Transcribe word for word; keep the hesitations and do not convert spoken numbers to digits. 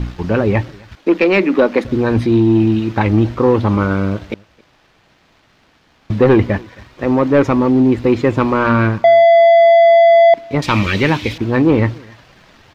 udahlah ya. Ini kayaknya juga castingan si Time Micro sama model ya, Time Model sama Mini Station sama ya sama aja lah castingannya ya.